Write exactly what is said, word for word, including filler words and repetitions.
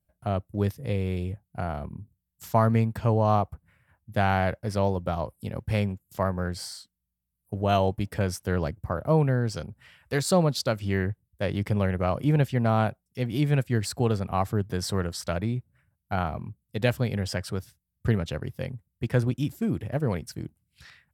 up with a um, farming co-op that is all about, you know, paying farmers well because they're like part owners, and there's so much stuff here that you can learn about, even if you're not, if, even if your school doesn't offer this sort of study. Um, it definitely intersects with pretty much everything because we eat food. Everyone eats food.